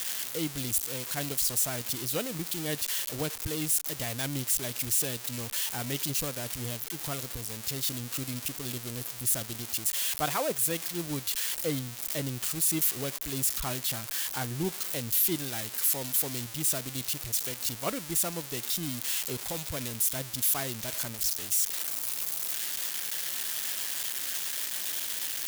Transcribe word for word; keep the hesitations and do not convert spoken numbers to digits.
ableist uh, kind of society is when you're looking at workplace dynamics, like you said, you know, uh, making sure that we have equal representation, including people living with disabilities. But how exactly would a an inclusive workplace culture uh, look and feel like from, from a disability perspective? What would be some of the key uh, components that define that kind of space?